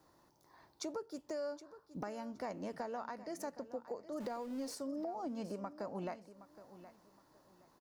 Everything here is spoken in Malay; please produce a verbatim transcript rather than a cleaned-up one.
Cuba kita bayangkan ya, kalau ada satu pokok tu daunnya semuanya dimakan ulat.